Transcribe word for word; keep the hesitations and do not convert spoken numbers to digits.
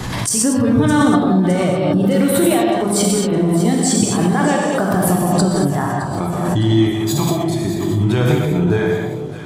지금 불편함은 없는데 이대로 수리 안 하고 집을 내놓으면 집이 안 나갈 것 같아서 걱정합니다. 이 수도꼭지 문제가 생기는데